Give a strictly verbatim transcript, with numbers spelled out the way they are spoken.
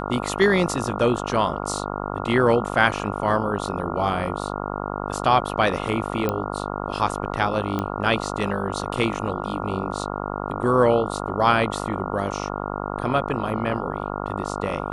The experiences of those jaunts, the dear old-fashioned farmers and their wives, the stops by the hayfields, the hospitality, nice dinners, occasional evenings, the girls, the rides through the brush, come up in my memory to this day.